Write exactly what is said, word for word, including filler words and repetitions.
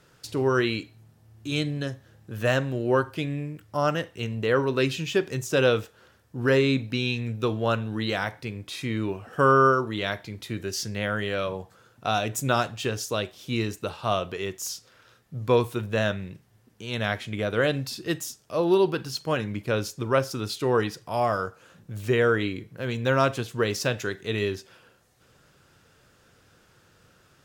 story in them working on it in their relationship instead of Ray being the one reacting to her, reacting to the scenario. Uh, it's not just like he is the hub. It's both of them in action together. And it's a little bit disappointing because the rest of the stories are very, I mean, they're not just Ray-centric. It is